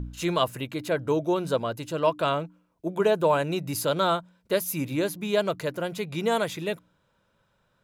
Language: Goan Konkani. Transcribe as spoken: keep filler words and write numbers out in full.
पश्चीम आफ्रिकेच्या डोगोन जमातीच्या लोकांक उगड्या दोळ्यांनी दिसना त्या सिरियस बी ह्या नखेत्रांचें गिन्यान आशिल्लें.